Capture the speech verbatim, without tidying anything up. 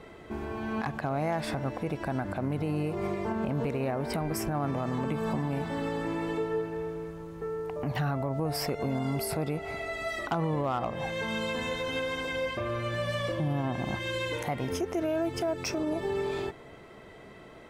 akaba yashaka kwerekana kamere ye imbere yawe cyangwa se n'abandi bantu muri kumwe, ntago rwose uyu musore ari uwawe. Hari ikindi rero cya cumi,